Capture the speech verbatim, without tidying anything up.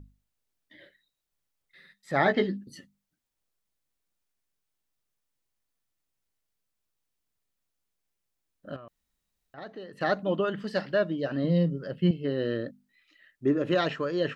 ساعات ال... آه، ساعات ساعات موضوع الفسح ده بي- يعني ايه بيبقى فيه بيبقى فيه عشوائية